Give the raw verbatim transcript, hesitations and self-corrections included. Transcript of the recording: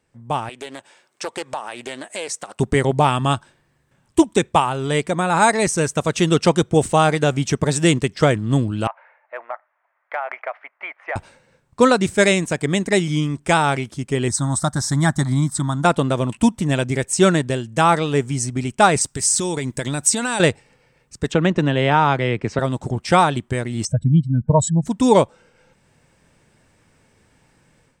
Biden, ciò che Biden è stato per Obama. Tutte palle, Kamala Harris sta facendo ciò che può fare da vicepresidente, cioè nulla. È una carica fittizia. Con la differenza che mentre gli incarichi che le sono stati assegnati all'inizio mandato andavano tutti nella direzione del darle visibilità e spessore internazionale, specialmente nelle aree che saranno cruciali per gli Stati Uniti nel prossimo futuro,